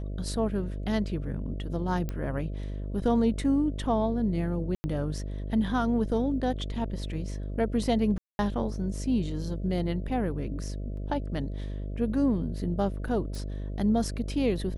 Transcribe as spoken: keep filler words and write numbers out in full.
a sort of anteroom to the library, with only two tall and narrow windows, and hung with old Dutch tapestries representing the battles and sieges of men in periwigs, pikemen, dragoons in buff coats, and musketeers with